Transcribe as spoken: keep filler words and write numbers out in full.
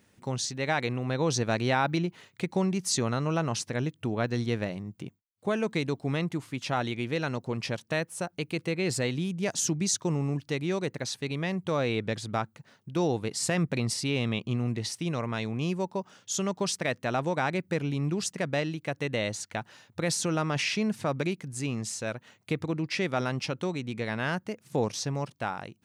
considerare numerose variabili che condizionano la nostra lettura degli eventi. Quello che i documenti ufficiali rivelano con certezza è che Teresa e Lidia subiscono un ulteriore trasferimento a Ebersbach, dove, sempre insieme in un destino ormai univoco, sono costrette a lavorare per l'industria bellica tedesca, presso la Maschinenfabrik Zinsser, che produceva lanciatori di granate, forse mortai.